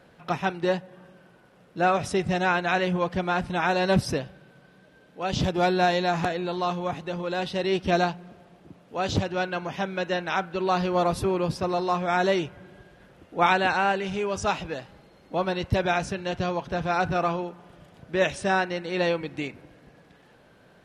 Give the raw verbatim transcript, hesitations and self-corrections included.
حمده لا أحصي ثناء عليه وكما أثنى على نفسه، وأشهد أن لا إله إلا الله وحده لا شريك له، وأشهد أن محمدًا عبد الله ورسوله صلى الله عليه وعلى آله وصحبه ومن اتبع سنته واقتفى أثره بإحسان إلى يوم الدين.